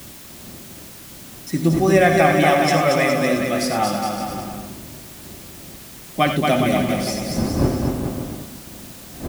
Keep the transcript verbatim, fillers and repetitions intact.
Si tú pudieras cambiar un solo evento del pasado, ¿cuál tú cambiarías?